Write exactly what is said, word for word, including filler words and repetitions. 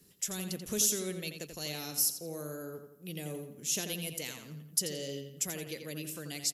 trying to push through and make the playoffs, or, you know, shutting it down to try to get ready for next